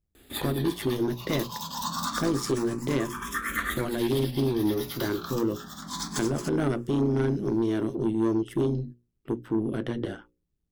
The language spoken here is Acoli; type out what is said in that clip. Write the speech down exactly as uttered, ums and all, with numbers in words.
Koth dhi cwe matek ka i ceng adek pol aye dhi umo dan polo. Alok alok piny man omyero oyom cwiny lupur adada.